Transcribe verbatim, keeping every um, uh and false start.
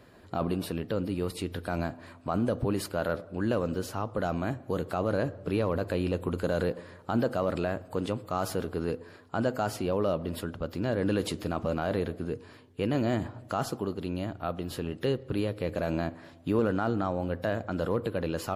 அப்படின்னு சொல்லிட்டு வந்து யோசிச்சுட்டு இருக்காங்க. வந்த போலீஸ்காரர் உள்ள வந்து சாப்பிடாம ஒரு கவரை பிரியாவோட கையில கொடுக்கறாரு. அந்த கவர்ல கொஞ்சம் காசு இருக்குது. அந்த காசு எவ்வளவு அப்படின்னு சொல்லிட்டு பாத்தீங்கன்னா ரெண்டு லட்சத்தி நாற்பதனாயிரம் இருக்குது. என்னங்க காசு கொடுக்குறீங்க அப்படின்னு சொல்லிட்டு பிரியா கேக்குறாங்க. இவ்வளவு நாள் நான் உங்ககிட்ட அந்த ரோட்டு கடையில